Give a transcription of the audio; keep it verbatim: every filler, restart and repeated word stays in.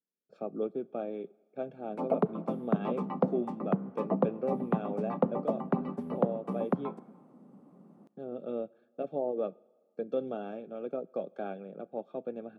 ขับรถขึ้นไปข้างทางก็แบบมีต้นไม้คุมแบบเป็นเป็นร่มเงาแล้วแล้วก็พอไปที่เออเออแล้วพอแบบเป็นต้นไม้เนาะแล้วก็เกาะกลางเนี่ยแล้วพอเข้าไปในมหา